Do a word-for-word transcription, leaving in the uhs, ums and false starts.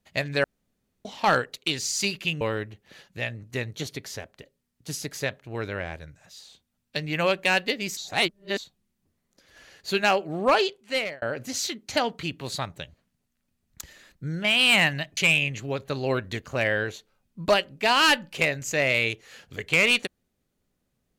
and their heart is seeking Lord, then then just accept it. Just accept where they're at in this. And you know what God did? He said this. So now right there, this should tell people something. Man change what the Lord declares, but God can say, they can't eat the